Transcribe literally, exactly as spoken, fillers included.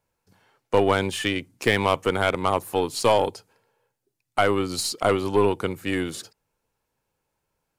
But when she came up and had a mouthful of salt, I was I was a little confused.